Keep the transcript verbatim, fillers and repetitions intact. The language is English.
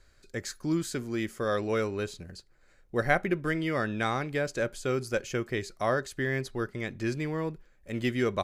exclusively for our loyal listeners. We're happy to bring you our non-guest episodes that showcase our experience working at Disney World and give you a